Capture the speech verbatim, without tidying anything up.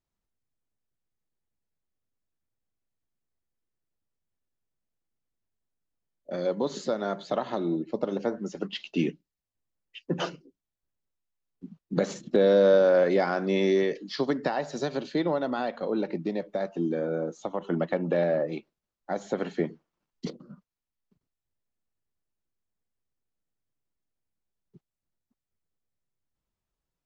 أه، بص انا بصراحه الفتره اللي فاتت ما سافرتش كتير. بس أه، يعني شوف انت عايز تسافر فين وانا معاك اقول لك الدنيا بتاعت السفر في المكان ده ايه. عايز تسافر فين؟